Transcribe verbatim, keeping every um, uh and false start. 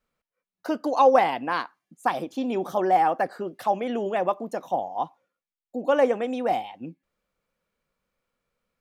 คือกูเอาแหวนน่ะใส่ที่นิ้วเขาแล้วแต่คือเขาไม่รู้ไงว่ากูจะขอกูก็เลยยังไม่มีแหวน